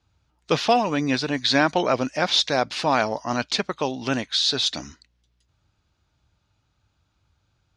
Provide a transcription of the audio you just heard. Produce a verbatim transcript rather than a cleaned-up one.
The following is an example of an F stab file on a typical Linux system.